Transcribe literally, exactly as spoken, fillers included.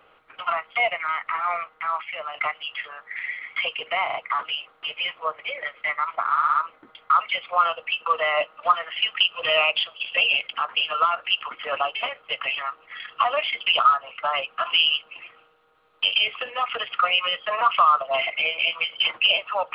what I said, and I, I don't I don't feel like I need to take it back. I mean, it is what it is, and I'm I'm I'm just one of the people that one of the few people that actually say it. I mean, a lot of people feel like that's sick of him. Like, let's just be honest. Like, I mean, it, it's enough of the screaming. It's enough of all of that, and, and it's just getting to a